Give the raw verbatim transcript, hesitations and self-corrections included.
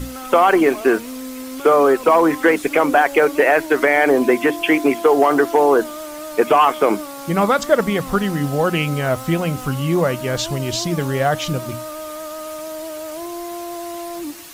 audiences. So it's always great to come back out to Estevan, and they just treat me so wonderful. It's it's awesome. You know, that's got to be a pretty rewarding uh, feeling for you, I guess, when you see the reaction of the